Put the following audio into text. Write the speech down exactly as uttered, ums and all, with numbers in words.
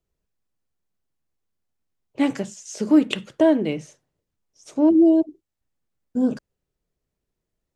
なんかすごい極端です。そういう、なんか